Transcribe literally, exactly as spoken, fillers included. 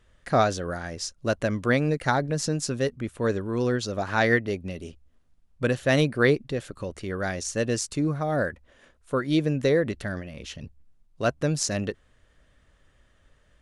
cause arise, let them bring the cognizance of it before the rulers of a higher dignity. But if any great difficulty arise that is too hard for even their determination, let them send it